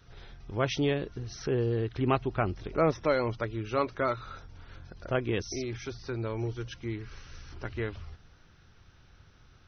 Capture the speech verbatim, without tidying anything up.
właśnie z klimatu country. No, stoją w takich rządkach. Tak jest. I wszyscy no, muzyczki takie